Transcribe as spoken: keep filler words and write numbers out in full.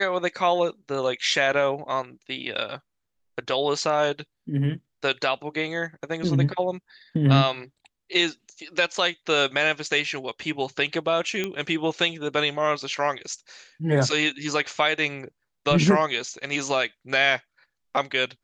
forget what they call it, the like shadow on the uh Adola side, Hmm. the doppelganger, I think is what they Hmm. call them. Hmm. Um, is that's like the manifestation of what people think about you, and people think that Benimaru is the strongest. Yeah. So he, he's like fighting the strongest, and he's like, nah, I'm good.